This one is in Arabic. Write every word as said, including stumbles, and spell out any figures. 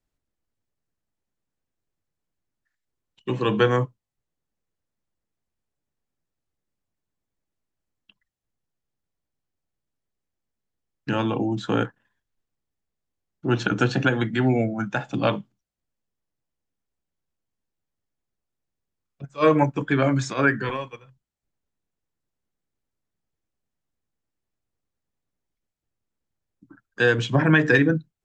شوف ربنا. يلا قول سؤال. قول ش- انت شكلك بتجيبه من تحت الارض. سؤال منطقي بقى، مش سؤال الجرادة ده. آه، مش بحر ميت تقريبا.